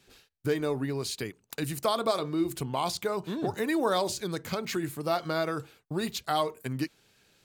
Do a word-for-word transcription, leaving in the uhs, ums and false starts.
They know real estate. If you've thought about a move to Moscow mm. or anywhere else in the country for that matter, reach out and get